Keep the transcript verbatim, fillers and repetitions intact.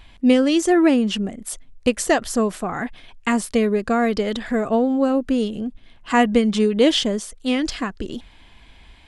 Millie's arrangements, except so far as they regarded her own well-being, had been judicious and happy.